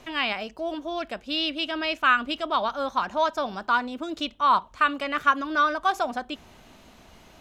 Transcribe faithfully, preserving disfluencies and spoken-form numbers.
ยังไงอะไอ้กุ้งพูดกับพี่พี่ก็ไม่ฟังพี่ก็บอกว่าเออขอโทษส่งมาตอนนี้เพิ่งคิดออกทำกันนะครับน้องๆแล้วก็ส่งสติ๊ก